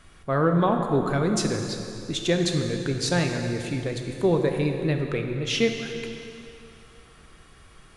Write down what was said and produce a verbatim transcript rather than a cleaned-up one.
By a remarkable coincidence, this gentleman had been saying only a few days before that he had never been in a shipwreck.